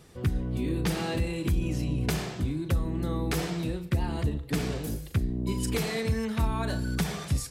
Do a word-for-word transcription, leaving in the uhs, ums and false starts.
You got it easy, you don't know when you've got it good. It's getting harder